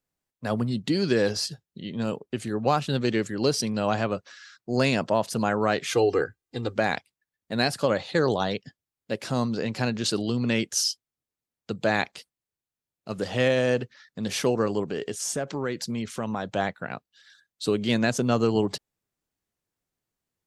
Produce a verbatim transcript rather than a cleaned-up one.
Now, when you do this, you know, if you're watching the video, if you're listening, though, I have a lamp off to my right shoulder in the back, and that's called a hair light that comes and kind of just illuminates the back of the head and the shoulder a little bit. It separates me from my background. So again, that's another little tip.